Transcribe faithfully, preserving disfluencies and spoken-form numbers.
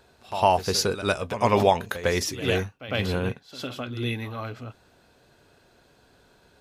half is a little bit on a wonk, basically. Yeah, basically. You know? So it's like leaning over.